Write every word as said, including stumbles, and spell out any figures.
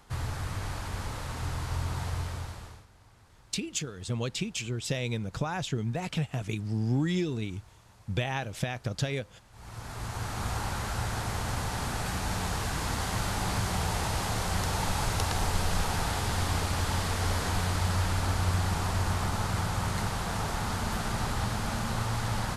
teachers and what teachers are saying in the classroom, that can have a really bad effect. I'll tell you.